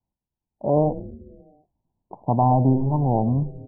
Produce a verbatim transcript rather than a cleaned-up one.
เออสบายดีครับผม